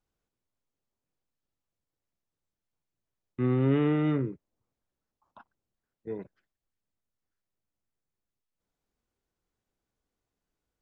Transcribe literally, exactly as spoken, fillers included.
음, 네.